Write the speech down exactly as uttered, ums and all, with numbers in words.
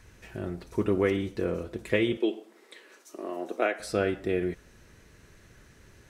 and put away the, the cable. Uh, on the back side there